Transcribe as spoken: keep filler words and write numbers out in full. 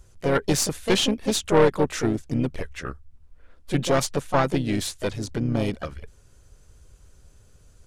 there is sufficient historical truth in the picture to justify the use that has been made of it.